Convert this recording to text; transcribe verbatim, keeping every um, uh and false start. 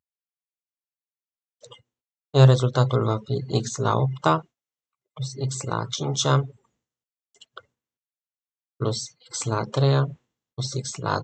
Iar rezultatul va fi x la opta plus x la cincea plus x la a treia plus x la a